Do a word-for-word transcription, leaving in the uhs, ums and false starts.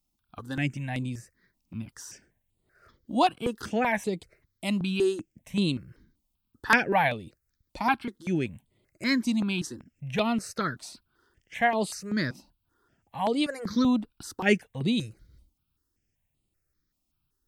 of the nineteen nineties Knicks. What a classic N B A team. Pat Riley, Patrick Ewing, Anthony Mason, John Starks, Charles Smith. I'll even include Spike Lee.